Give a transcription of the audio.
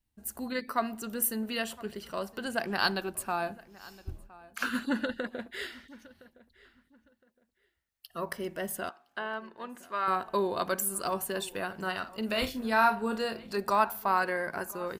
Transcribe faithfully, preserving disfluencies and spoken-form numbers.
Jetzt Google kommt so ein bisschen widersprüchlich raus. Bitte sag eine andere Zahl. Okay, besser. Ähm, und zwar, oh, aber das ist auch sehr schwer. Naja, in welchem Jahr wurde The Godfather, also